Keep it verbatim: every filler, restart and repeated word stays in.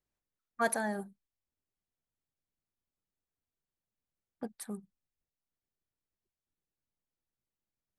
맞아요. 그쵸.